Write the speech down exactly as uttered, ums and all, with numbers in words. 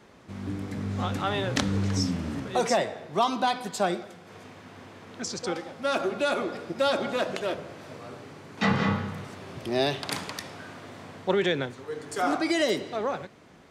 I, I mean, it's, it's... OK, run back the tape. Let's just do it again. No, no, no, no, no. Yeah. What are we doing then? From the beginning. Oh, right.